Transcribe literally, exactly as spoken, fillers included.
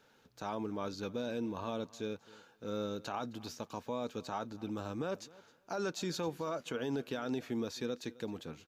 التعامل مع الزبائن، مهارة تعدد الثقافات وتعدد المهامات التي سوف تعينك يعني في مسيرتك كمترجم.